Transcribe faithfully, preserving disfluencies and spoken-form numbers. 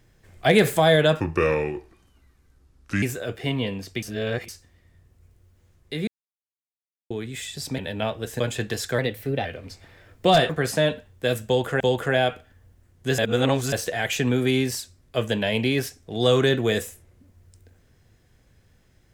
I get fired up about these opinions because uh, if you well, you should just make and not listen to a bunch of discarded food items. But one percent that's bullcrap. Bullcrap. This is one of the best action movies of the nineties, loaded with